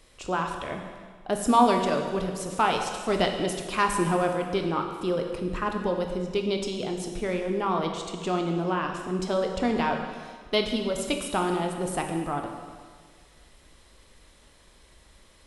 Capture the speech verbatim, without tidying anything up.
Laughter. A smaller joke would have sufficed, for that Mister Casson, however, did not feel it compatible with his dignity and superior knowledge to join in the laugh, until it turned out that he was fixed on as the second brought it.